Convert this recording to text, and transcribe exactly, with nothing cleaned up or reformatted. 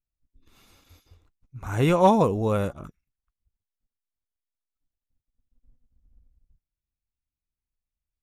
ما هي اه و...